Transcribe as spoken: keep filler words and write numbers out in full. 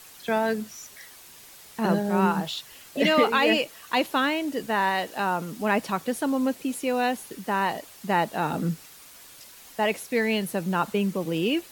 drugs. Oh um, gosh. You know, yeah. I I find that um, when I talk to someone with P C O S, that that um, that experience of not being believed